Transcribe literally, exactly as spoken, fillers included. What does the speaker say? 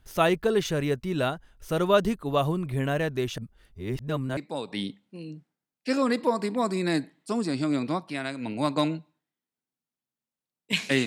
cycle शर्यतीला सर्वाधिक वाहून घेणाऱ्या देश报地，嗯，结果你报地报地呢，总是向向他行来问我讲，诶。